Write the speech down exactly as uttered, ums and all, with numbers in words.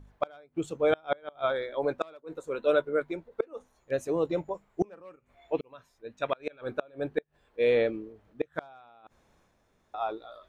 para incluso poder haber aumentado la cuenta, sobre todo en el primer tiempo, pero en el segundo tiempo un error, otro más, del Chapa Díaz, lamentablemente eh, deja al,